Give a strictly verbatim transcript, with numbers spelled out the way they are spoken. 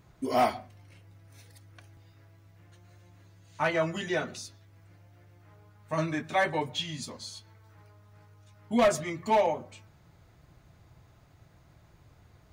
You are? I am Williams, from the tribe of Jesus, who has been called